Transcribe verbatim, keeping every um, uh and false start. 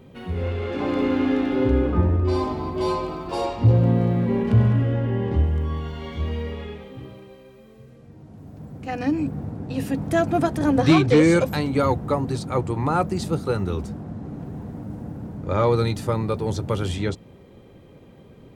Cannon, je vertelt me wat er aan de Die hand is. Die deur of... aan jouw kant is automatisch vergrendeld. We houden er niet van dat onze passagiers